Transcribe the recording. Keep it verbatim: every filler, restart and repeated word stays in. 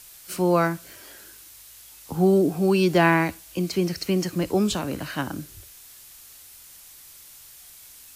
voor hoe, hoe je daar in twintig twintig mee om zou willen gaan.